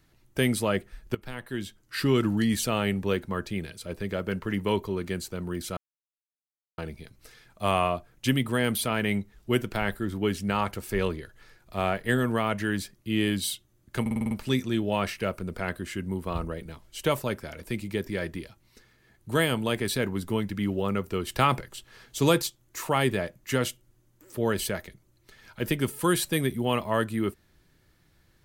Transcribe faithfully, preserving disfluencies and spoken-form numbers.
Things like the Packers should re-sign Blake Martinez. I think I've been pretty vocal against them re-signing him. Uh, Jimmy Graham signing with the Packers was not a failure. Uh, Aaron Rodgers is completely washed up and the Packers should move on right now. Stuff like that. I think you get the idea. Graham, like I said, was going to be one of those topics. So let's try that just for a second. I think the first thing that you want to argue if